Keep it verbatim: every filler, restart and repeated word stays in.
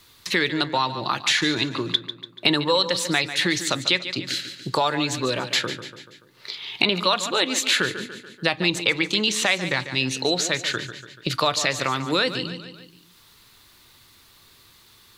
Spirit and the Bible are true and good. In a world that's made truth subjective, God and his word are true. And if God's word is true, that means everything he says about me is also true. If God says that I'm worthy,